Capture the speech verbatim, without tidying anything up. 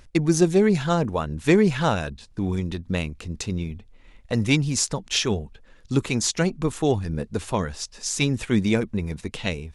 "It was a very hard one, very hard," the wounded man continued, and then he stopped short, looking straight before him at the forest seen through the opening of the cave.